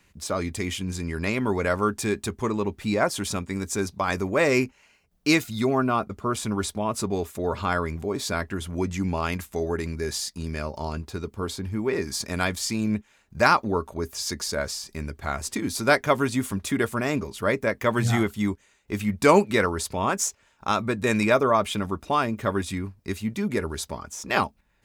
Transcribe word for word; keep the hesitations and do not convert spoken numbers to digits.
salutations in your name or whatever, to, to put a little P S or something that says, by the way, if you're not the person responsible for hiring voice actors, would you mind forwarding this email on to the person who is? And I've seen that work with success in the past too. So that covers you from two different angles, right? That covers yeah. you if you if you don't get a response, uh, but then the other option of replying covers you if you do get a response. Now,